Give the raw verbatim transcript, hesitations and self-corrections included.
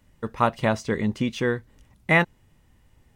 podcaster and teacher, and